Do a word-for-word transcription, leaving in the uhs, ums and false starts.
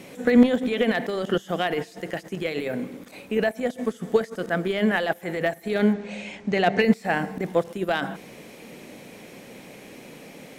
Los premios lleguen a todos los hogares de Castilla y León. Y gracias, por supuesto, también a la Federación de la Prensa Deportiva